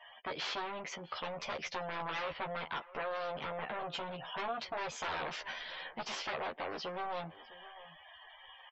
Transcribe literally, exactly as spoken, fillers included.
that sharing some context on my life and my upbringing and my own journey home to myself, I just felt like that was a really